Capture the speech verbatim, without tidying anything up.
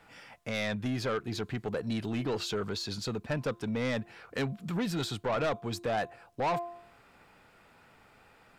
And these are these are people that need legal services. And so the pent-up demand, and the reason this was brought up was that law